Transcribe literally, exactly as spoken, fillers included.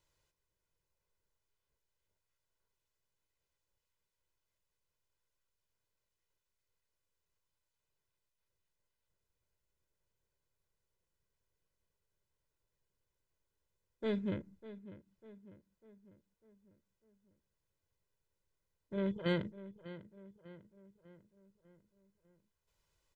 Hı hı. Hı hı. Hı hı. Hı hı. Hı hı. Hı hı. Hı hı. Hı hı. Hı hı.